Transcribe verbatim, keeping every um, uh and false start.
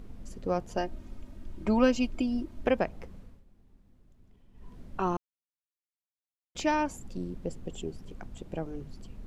situace důležitý prvek. A částí bezpečnosti a připravenosti